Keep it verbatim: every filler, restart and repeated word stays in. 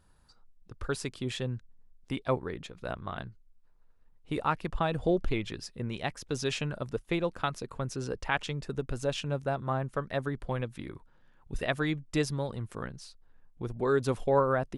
The persecution, the outrage of that mine. He occupied whole pages in the exposition of the fatal consequences attaching to the possession of that mine from every point of view, with every dismal inference, with words of horror at the